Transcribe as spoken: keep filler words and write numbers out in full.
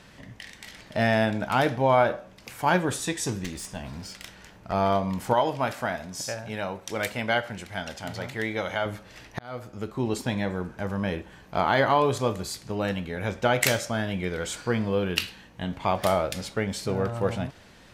And I bought five or six of these things um, for all of my friends. Yeah. You know, when I came back from Japan that time, it's mm-hmm. like, here you go, have have the coolest thing ever ever made. Uh, I always love this the landing gear. It has die-cast landing gear that are spring-loaded and pop out, and the springs still work, oh. fortunately.